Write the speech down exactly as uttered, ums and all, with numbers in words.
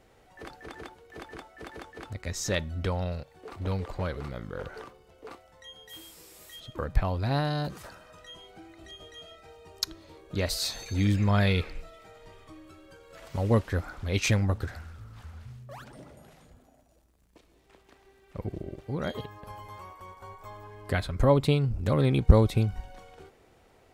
Like I said, don't don't quite remember. So repel that. Yes, use my my worker, my H M worker. Oh, alright. Got some protein. Don't really need protein.